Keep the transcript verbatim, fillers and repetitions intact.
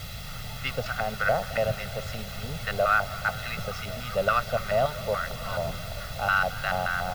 Dito sa Canberra, meron din sa Sydney, dalawa, actually sa Sydney, dalawa sa Melbourne. Oh. At uh,